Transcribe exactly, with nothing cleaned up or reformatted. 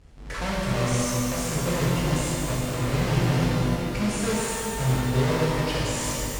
Countless possibilities of creating pieces and building chess.